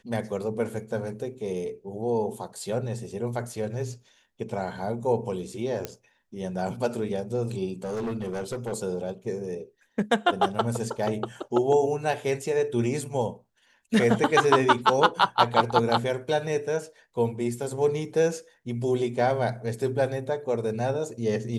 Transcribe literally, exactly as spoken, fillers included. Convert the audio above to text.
Me acuerdo perfectamente que hubo facciones, se hicieron facciones que trabajaban como policías y andaban patrullando el- todo el universo procedural que de, de No Man's Sky. Hubo una agencia de turismo, gente que se dedicó a cartografiar planetas con vistas bonitas y publicaba este planeta, coordenadas y, es- y